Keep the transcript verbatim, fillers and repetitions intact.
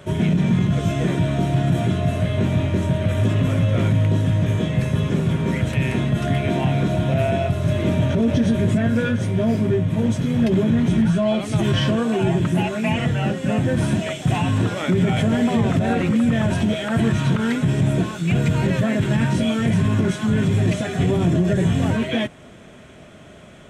Coaches and defenders, note we'll be posting the women's results here shortly. We've been delaying it on purpose. We've been trying to get a better read as to average time and try to maximize the number of skiers in the second run. We're going to make that